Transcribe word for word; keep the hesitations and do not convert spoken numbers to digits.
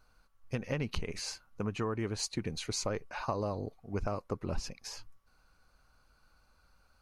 In any case, the majority of his students recite Hallel without the blessings.